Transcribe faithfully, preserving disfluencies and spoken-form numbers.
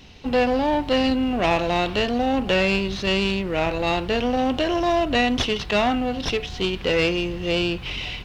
Diddle-o-din, rattle-a-diddle-o-daisy, rattle-a-diddle-o-diddle-o-din, she's gone with Gypsy Daisy.